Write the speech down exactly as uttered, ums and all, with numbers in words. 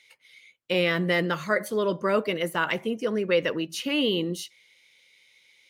And then the heart's a little broken is that I think the only way that we change